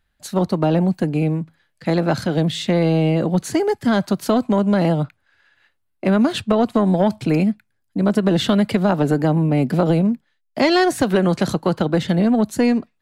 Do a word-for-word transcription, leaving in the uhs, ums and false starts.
צוות או בעלי מותגים כאלה ואחרים שרוצים את התוצאות מאוד מהר. הן ממש באות ואומרות לי, אני אומרת זה בלשון נקבה, אבל זה גם גברים, אין להם סבלנות לחכות הרבה שנים, הם רוצים